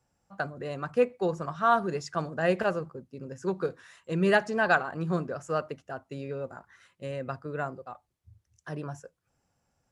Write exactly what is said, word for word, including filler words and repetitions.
ったので、まあ、結構そのハーフでしかも大家族っていうのですごく目立ちながら日本では育ってきたっていうような、えー、バックグラウンドがあります。